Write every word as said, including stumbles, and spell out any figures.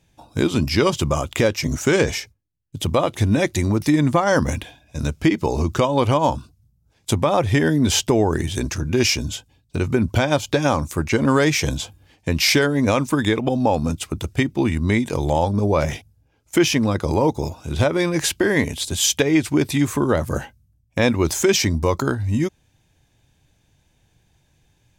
isn't just about catching fish. It's about connecting with the environment and the people who call it home. It's about hearing the stories and traditions that have been passed down for generations and sharing unforgettable moments with the people you meet along the way. Fishing like a local is having an experience that stays with you forever. And with Fishing Booker, you